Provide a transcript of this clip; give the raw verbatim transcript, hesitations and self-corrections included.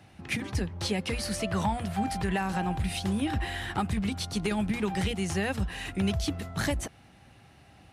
Culte qui accueille sous ses grandes voûtes de l'art à n'en plus finir, un public qui déambule au gré des œuvres, une équipe prête